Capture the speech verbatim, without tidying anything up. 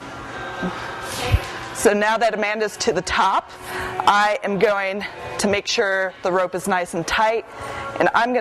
So now that Amanda's to the top, I am going to make sure the rope is nice and tight, and I'm going